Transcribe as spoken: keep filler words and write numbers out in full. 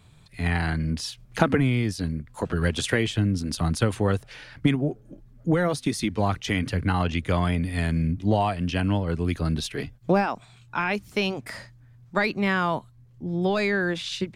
and companies and corporate registrations and so on and so forth. I mean, w- where else do you see blockchain technology going in law in general or the legal industry? Well, I think right now lawyers should